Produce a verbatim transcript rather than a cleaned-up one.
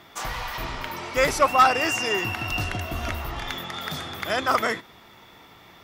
Και ισοφαρίζει. Ένα με...